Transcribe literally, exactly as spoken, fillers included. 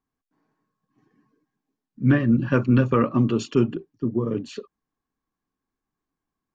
Men have never understood the words.